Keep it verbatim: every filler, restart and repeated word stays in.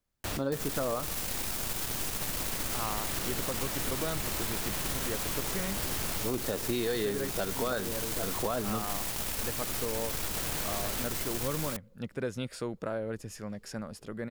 No lo había escuchado, ¿ah? ¿eh? Ah, ¿y eso pasó sin problema? Porque si ya se toque. Mucha, sí, oye, tal cual, tal cual, no. De facto uh, narušují hormony. Některé z nich jsou právě velice silné xenoestrogeny.